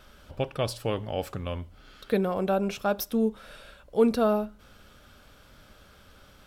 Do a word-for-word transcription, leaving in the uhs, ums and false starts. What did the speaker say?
Podcast-Folgen aufgenommen. Genau, und dann schreibst du unter